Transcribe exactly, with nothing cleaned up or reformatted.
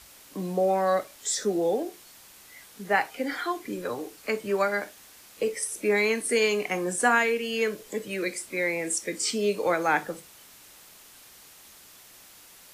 more tool that can help you if you are experiencing anxiety, if you experience fatigue or lack of